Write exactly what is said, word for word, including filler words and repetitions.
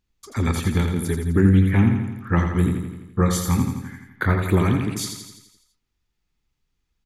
a las ciudades de Birmingham, Rugby, Preston, Carlisle,